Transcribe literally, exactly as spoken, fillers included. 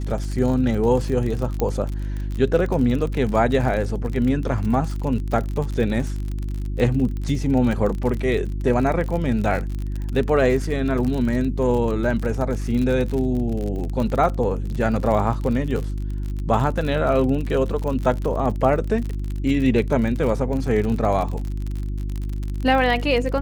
administración, negocios y esas cosas, yo te recomiendo que vayas a eso, porque mientras más contactos tenés, es muchísimo mejor, porque te van a recomendar. De por ahí, si en algún momento la empresa rescinde de tu contrato, ya no trabajas con ellos, vas a tener algún que otro contacto aparte y directamente vas a conseguir un trabajo. La verdad que ese